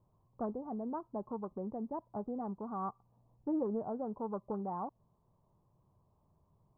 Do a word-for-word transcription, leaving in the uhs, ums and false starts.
còn tiến hành đánh bắt tại khu vực biển tranh chấp ở phía nam của họ, ví dụ như ở gần khu vực quần đảo